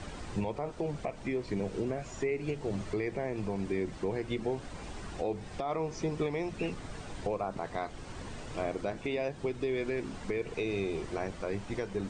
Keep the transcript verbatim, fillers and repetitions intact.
no tanto un partido, sino una serie completa en donde dos equipos optaron simplemente por atacar. La verdad es que ya después de ver, ver eh, las estadísticas del